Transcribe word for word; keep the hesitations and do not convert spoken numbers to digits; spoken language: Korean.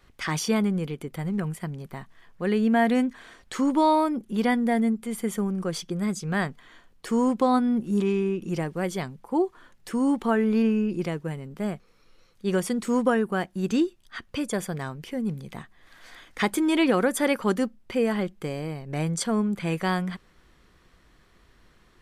다시 하는 일을 뜻하는 명사입니다. 원래 이 말은 두 번 일한다는 뜻에서 온 것이긴 하지만 두 번 일이라고 하지 않고 두 벌 일이라고 하는데 이것은 두 벌과 일이 합해져서 나온 표현입니다. 같은 일을 여러 차례 거듭해야 할 때 맨 처음 대강